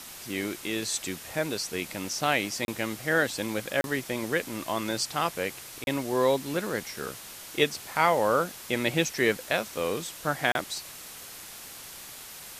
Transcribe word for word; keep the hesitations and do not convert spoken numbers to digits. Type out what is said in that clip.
Matthew is stupendously concise in comparison with everything written on this topic in world literature. Its power in the history of ethos, perhaps,